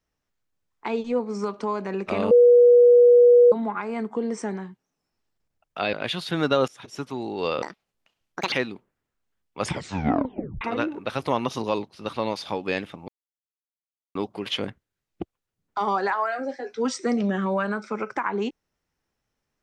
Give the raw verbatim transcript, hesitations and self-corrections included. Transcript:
ايوه بالظبط، هو ده اللي اه. كانوا يوم معين كل سنة. ايوه اشوف الفيلم ده بس حسيته آه، حلو. بس حسيته حلو. دخلته مع الناس الغلط، كنت داخله انا واصحابي يعني فنقول كل شويه. اه لا، هو انا ما دخلتوش سينما، هو انا اتفرجت عليه